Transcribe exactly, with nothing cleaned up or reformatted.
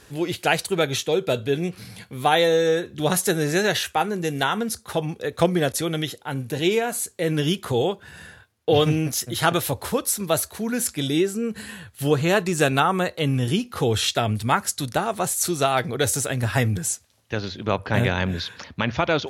wo ich gleich drüber gestolpert bin, weil du hast ja eine sehr, sehr spannende Namenskombination, nämlich Andreas Enrico. Und ich habe vor kurzem was Cooles gelesen, woher dieser Name Enrico stammt. Magst du da was zu sagen oder ist das ein Geheimnis? Das ist überhaupt kein ja. Geheimnis. Mein Vater ist